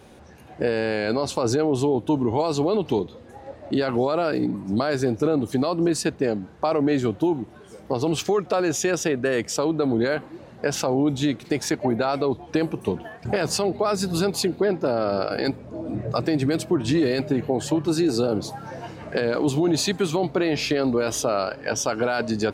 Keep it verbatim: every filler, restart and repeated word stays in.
É, nós fazemos o Outubro Rosa o ano todo. E agora, mais entrando no final do mês de setembro para o mês de outubro, nós vamos fortalecer essa ideia que saúde da mulher é saúde que tem que ser cuidada o tempo todo. É, são quase duzentos e cinquenta atendimentos por dia, entre consultas e exames. É, os municípios vão preenchendo essa, essa grade de